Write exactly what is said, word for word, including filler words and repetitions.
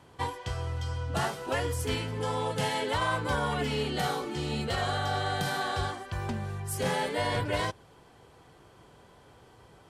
Bajo el signo del amor y la unidad, celebremos.